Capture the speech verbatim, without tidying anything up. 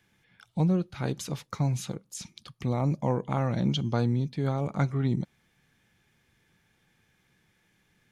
Other types of concerts to plan or arrange by mutual agreement.